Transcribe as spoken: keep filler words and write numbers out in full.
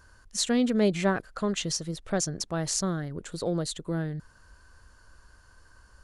The stranger made Jacques conscious of his presence by a sigh which was almost a groan.